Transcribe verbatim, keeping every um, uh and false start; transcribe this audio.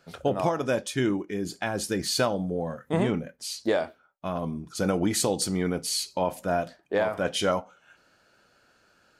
Well, part of that too is as they sell more mm-hmm. units. Yeah. Um, because I know we sold some units off that yeah. off that show.